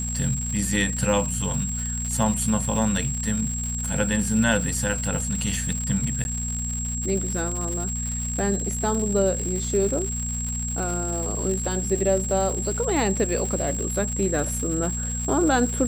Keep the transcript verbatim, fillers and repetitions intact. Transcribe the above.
Rize, Trabzon, Samsun'a falan da gittim. Karadeniz'in neredeyse her tarafını keşfettim gibi. Ne güzel valla. Ben İstanbul'da yaşıyorum. Ee, o yüzden bize biraz daha uzak ama yani tabii o kadar da uzak değil aslında. Ama ben tur